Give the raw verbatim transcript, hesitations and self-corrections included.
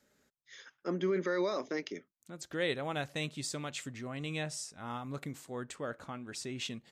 I'm doing very well. Thank you. That's great. I want to thank you so much for joining us. Uh, I'm looking forward to our conversation.